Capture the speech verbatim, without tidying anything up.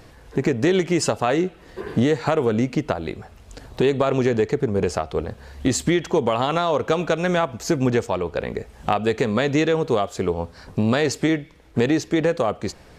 देखिए, दिल की सफाई ये हर वली की तालीम है। तो एक बार मुझे देखें, फिर मेरे साथ बोलें। स्पीड को बढ़ाना और कम करने में आप सिर्फ मुझे फॉलो करेंगे। आप देखें, मैं धीरे हूँ तो आप स्लो हों, मैं स्पीड मेरी स्पीड है तो आपकी